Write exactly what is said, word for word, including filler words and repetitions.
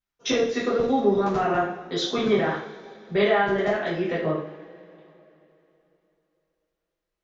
Gutxi utziko dugu Buganbarra, eskuinera, bere aldera egiteko.